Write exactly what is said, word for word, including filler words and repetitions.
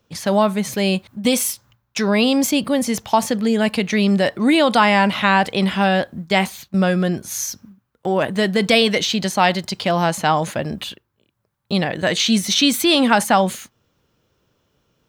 So obviously this dream sequence is possibly like a dream that real Diane had in her death moments, or the the day that she decided to kill herself, and you know that she's she's seeing herself